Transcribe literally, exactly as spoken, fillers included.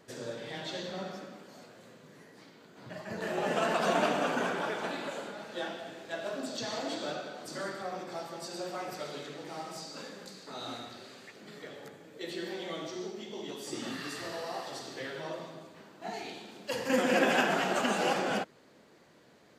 It's a handshake hug. yeah, yeah, nothing's a challenge, but it's very common in conferences, I find, especially DrupalCons. Um, if you're hanging on Drupal people, you'll see this one a lot, just a bear hug. Hey!